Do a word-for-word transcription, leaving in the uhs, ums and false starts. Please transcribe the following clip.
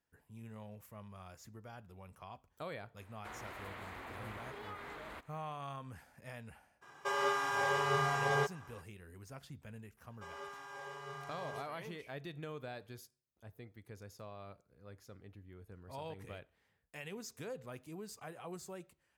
you know, from uh, Superbad, the one cop. Oh, yeah. Like, not Seth Rogen. Um, and it wasn't Bill Hader. It was actually Benedict Cumberbatch. Oh, I, actually, I did know that just, I think, because I saw, like, some interview with him or something. Oh, okay. But and it was good. Like, it was, I, I was like,